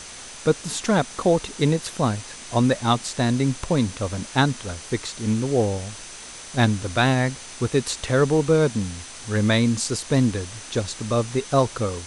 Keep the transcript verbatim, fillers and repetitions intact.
but the strap caught in its flight on the outstanding point of an antler fixed in the wall, and the bag, with its terrible burden, remained suspended just above the alcove